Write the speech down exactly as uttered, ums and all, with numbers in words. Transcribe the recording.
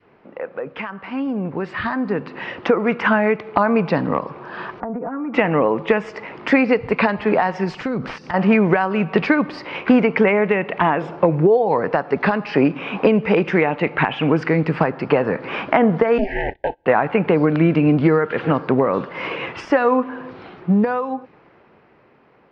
campaign was handed to a retired army general, and the army general just treated the country as his troops, and he rallied the troops. He declared it as a war that the country in patriotic passion was going to fight together, and they had up there, I think they were leading in Europe if not the world. So no